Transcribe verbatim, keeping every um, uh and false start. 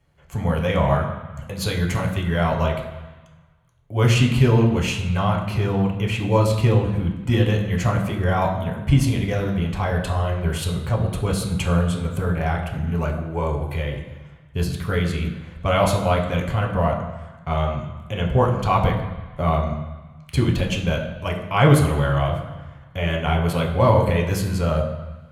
from where they are. And so you're trying to figure out, like, was she killed? Was she not killed? If she was killed, who did it? And you're trying to figure out, you know, piecing it together the entire time. There's some a couple twists and turns in the third act, and you're like, whoa, okay, this is crazy. But I also like that it kind of brought um, an important topic um, to attention that, like, I was unaware of. And I was like, whoa, okay, this is a